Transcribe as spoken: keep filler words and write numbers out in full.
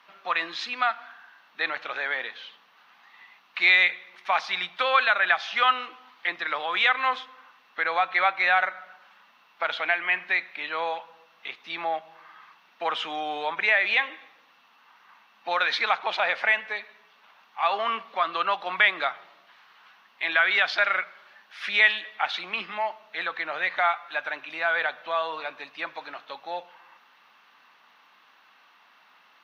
por encima de nuestros deberes, que facilitó la relación entre los gobiernos, pero va, que va a quedar personalmente, que yo estimo por su hombría de bien, por decir las cosas de frente, aun cuando no convenga. En la vida ser fiel a sí mismo es lo que nos deja la tranquilidad de haber actuado durante el tiempo que nos tocó